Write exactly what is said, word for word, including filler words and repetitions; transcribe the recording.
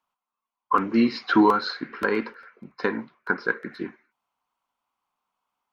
On these tours he played in ten consecutive.